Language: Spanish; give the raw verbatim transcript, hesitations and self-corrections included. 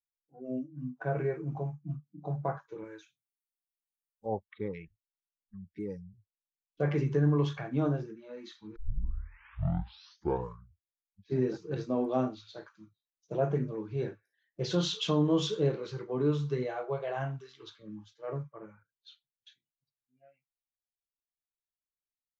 un, un carrier, un, com- un compacto de eso. Ok, entiendo. O sea que sí tenemos los cañones de nieve disponibles. Sí, es, Snow Guns, exacto. Está la tecnología. Esos son unos eh, reservorios de agua grandes los que me mostraron para eso.